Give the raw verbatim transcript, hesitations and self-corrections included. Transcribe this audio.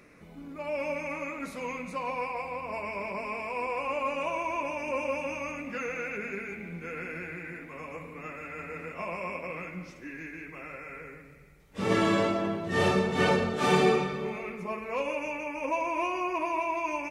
Lass uns angenehmere anstimmen und verloren